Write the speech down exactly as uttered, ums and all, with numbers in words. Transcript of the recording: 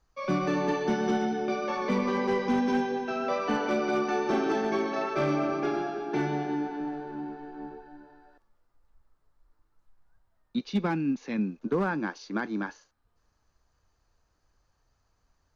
いちばん線ドアが閉まります。